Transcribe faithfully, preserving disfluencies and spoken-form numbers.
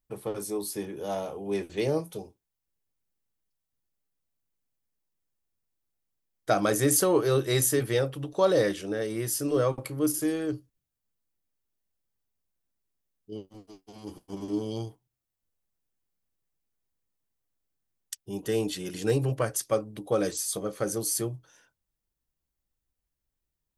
para fazer o, ser- a- o evento. Tá, mas esse é o, eu- esse evento do colégio, né? Esse não é o que você. Uhum, entendi. Eles nem vão participar do colégio, você só vai fazer o seu.